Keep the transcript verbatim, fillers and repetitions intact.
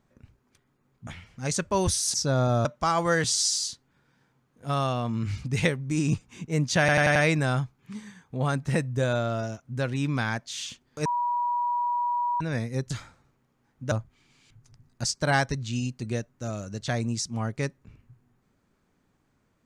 I suppose uh, powers um, there be in China wanted the the rematch. It, ano eh, it the a strategy to get uh, the Chinese market.